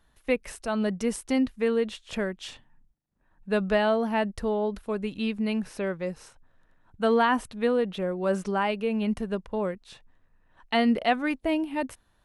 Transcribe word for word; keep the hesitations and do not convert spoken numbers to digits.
fixed on the distant village church. The bell had tolled for the evening service. The last villager was lagging into the porch, and everything had